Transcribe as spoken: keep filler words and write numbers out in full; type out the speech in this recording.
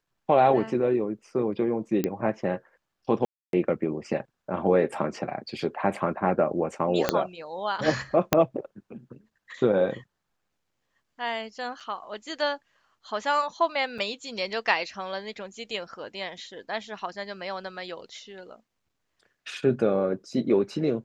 后来我记对，得有一次，我就用自己零花钱买一根笔录线，然后我也藏起来，就是他藏他的，我藏你好我的。牛啊！对，哎，真好。我记得好像后面没几年就改成了那种机顶盒电视，但是好像就没有那么有趣了。是的，机有机灵